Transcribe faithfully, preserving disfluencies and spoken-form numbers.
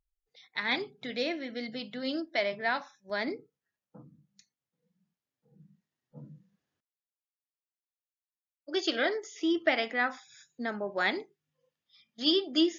And today we will be doing paragraph one. Okay children, see paragraph number one. Read these